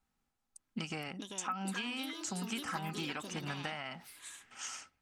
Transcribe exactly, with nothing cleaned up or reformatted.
이게 이게 장기, 장기, 중기, 중기, 단기 이렇게 있는데